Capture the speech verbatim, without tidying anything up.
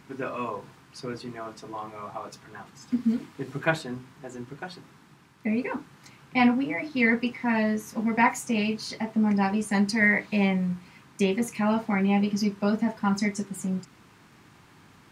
with the O, so as you know it's a long O, how it's pronounced. Mm-hmm. In percussion, as in percussion. There you go. And we are here because we're backstage at the Mondavi Center in Davis, California, because we both have concerts at the same time.